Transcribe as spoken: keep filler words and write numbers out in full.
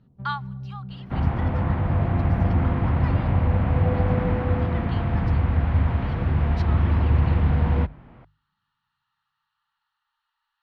ఆ ఉద్యోగి